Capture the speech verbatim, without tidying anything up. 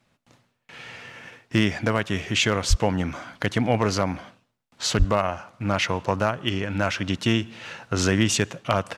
И давайте еще раз вспомним, каким образом судьба нашего плода и наших детей зависит от